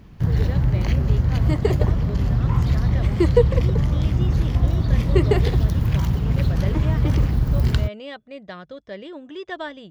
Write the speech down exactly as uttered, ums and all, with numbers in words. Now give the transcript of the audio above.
तो मैंने अपने दांतों तले उंगली दबा ली।